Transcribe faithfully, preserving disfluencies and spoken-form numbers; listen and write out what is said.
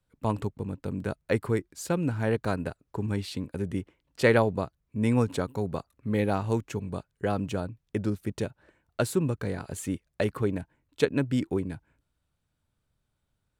ꯄꯥꯡꯊꯣꯛꯄ ꯃꯇꯝꯗ ꯑꯩꯈꯣꯏ ꯁꯝꯅ ꯍꯥꯏꯔꯀꯥꯟꯗ ꯀꯨꯝꯍꯩꯁꯤꯡ ꯑꯗꯨꯗꯤ ꯆꯩꯔꯥꯎꯕ, ꯅꯤꯉꯣꯜ ꯆꯥꯛꯀꯧꯕ, ꯃꯦꯔꯥ ꯍꯧꯆꯣꯡꯕ, ꯔꯥꯝꯖꯥꯟ, ꯏꯗꯨꯜ ꯐꯤꯇꯔ ꯑꯁꯨꯝꯕ ꯀꯌꯥ ꯑꯁꯤ ꯑꯩꯈꯣꯏꯅ ꯆꯠꯅꯕꯤ ꯑꯣꯏꯅ